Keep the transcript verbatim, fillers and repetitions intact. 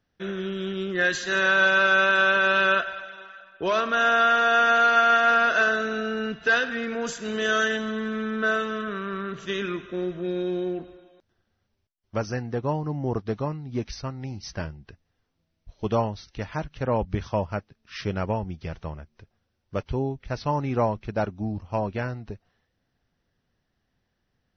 يشاء وما أنت بمسمع من في القبور. و زندگان و مردگان یکسان نیستند. خداست که هر که را بخواهد شنوا می‌گرداند و تو کسانی را که در گورهایند